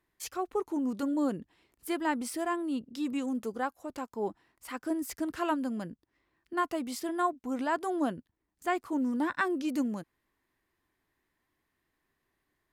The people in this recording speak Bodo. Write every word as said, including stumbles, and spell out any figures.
सिखावफोरखौ नुदोंमोन जेब्ला बिसोर आंनि गिबि उन्दुग्रा खथाखौ साखोन सिखोन खालामदोंमोन, नाथाय बिसोरनाव बोरला दंमोन जायखौ नुना आं गिदोंमोन।